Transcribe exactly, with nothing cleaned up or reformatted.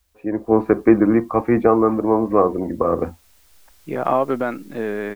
Yeni konsept belirleyip kafeyi canlandırmamız lazım gibi abi. Ya abi ben e,